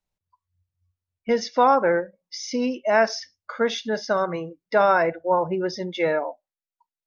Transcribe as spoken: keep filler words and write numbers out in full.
His father, C S Krishnasamy, died while he was in jail.